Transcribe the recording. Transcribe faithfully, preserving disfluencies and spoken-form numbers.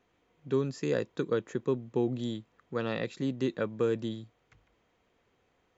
don't say I took A triple bogey when I actually did A birdie